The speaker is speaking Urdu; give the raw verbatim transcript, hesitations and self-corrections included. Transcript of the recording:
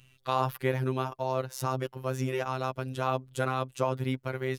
ق کے رہنما اور سابق وزیر اعلیٰ پنجاب جناب چودھری پرویز